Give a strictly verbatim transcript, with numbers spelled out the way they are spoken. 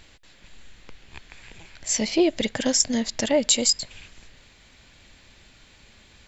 софия прекрасная вторая часть